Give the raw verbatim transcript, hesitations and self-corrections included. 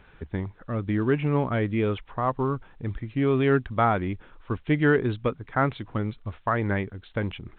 I think, are the original ideas proper and peculiar to body, for figure is but the consequence of finite extension.